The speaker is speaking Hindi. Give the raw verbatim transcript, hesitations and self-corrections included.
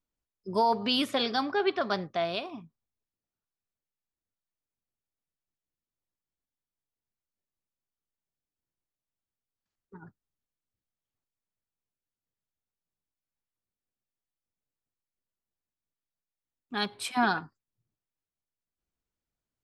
गोभी सलगम का भी तो बनता है। हाँ। अच्छा।